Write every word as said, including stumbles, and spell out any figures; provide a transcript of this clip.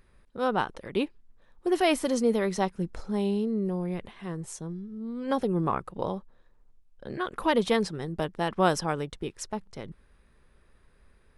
About thirty, with a face that is neither exactly plain nor yet handsome, nothing remarkable. Not quite a gentleman, but that was hardly to be expected.